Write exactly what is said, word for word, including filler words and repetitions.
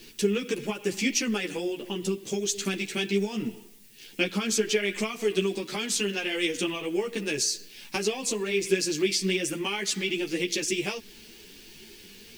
to look at what the future might hold until post twenty twenty-one. Now, Councillor Jerry Crawford, the local councillor in that area, has done a lot of work in this, has also raised this as recently as the March meeting of the H S E Health.